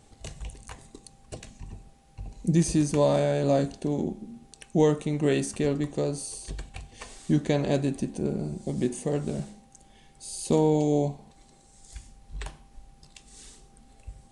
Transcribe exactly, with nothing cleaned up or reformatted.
This is why I like to work in grayscale, because you can edit it a, a bit further. So